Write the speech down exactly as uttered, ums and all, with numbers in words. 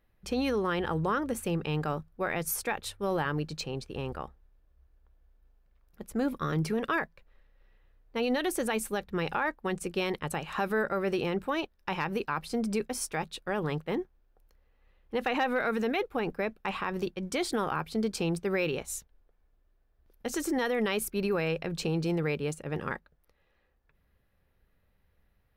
Continue the line along the same angle, whereas stretch will allow me to change the angle. Let's move on to an arc. Now you notice as I select my arc, once again, as I hover over the endpoint, I have the option to do a stretch or a lengthen. And if I hover over the midpoint grip, I have the additional option to change the radius. This is another nice speedy way of changing the radius of an arc.